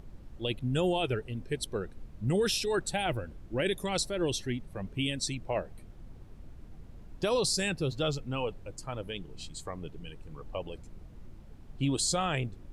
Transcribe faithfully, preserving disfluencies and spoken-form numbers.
like no other in Pittsburgh. North Shore Tavern, right across Federal Street from P N C Park. Delos Santos doesn't know a, a ton of English. He's from the Dominican Republic. He was signed